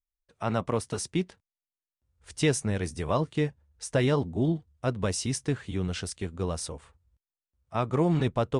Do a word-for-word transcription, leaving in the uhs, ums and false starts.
Она просто спит? В тесной раздевалке стоял гул от басистых юношеских голосов. Огромный поток